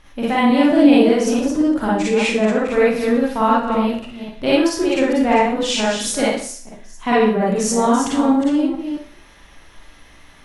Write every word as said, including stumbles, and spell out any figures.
If any of the natives in the Blue Country should ever break through the fog bank, they must be driven back with sharp sticks. Have you read this law, Ptolemy?